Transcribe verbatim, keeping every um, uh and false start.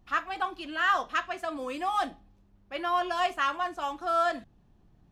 พักไม่ต้องกินเหล้าพักไปสมุยนู่นไปนอนเลยสามวันสองคืน